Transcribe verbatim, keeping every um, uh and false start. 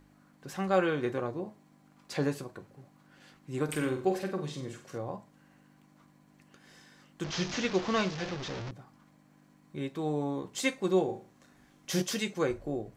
또 상가를 내더라도 잘 될 수밖에 없고, 이것들을 꼭 살펴보시는 게 좋고요. 또 주출입구 코너인지 살펴보셔야 됩니다. 이 또 출입구도 주출입구가 있고